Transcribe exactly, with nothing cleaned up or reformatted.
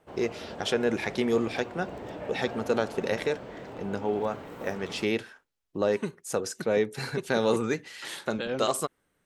ايه، عشان الحكيم يقول له حكمة، والحكمة طلعت في الآخر إن هو اعمل شير، لايك، سبسكرايب. فاهم قصدي؟ فأنت فهمت. أصلا